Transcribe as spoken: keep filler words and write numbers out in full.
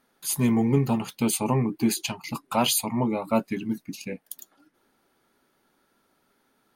Тэгснээ мөнгөн тоногтой суран үдээс чангалах гар сурмаг агаад ирмэг билээ.